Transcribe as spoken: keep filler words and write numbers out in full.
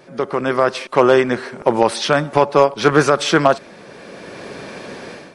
dokonywać kolejnych obostrzeń po to, żeby zatrzymać